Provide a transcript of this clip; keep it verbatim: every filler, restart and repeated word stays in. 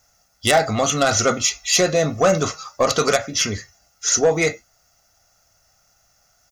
Jak można zrobić siedem błędów ortograficznych w słowie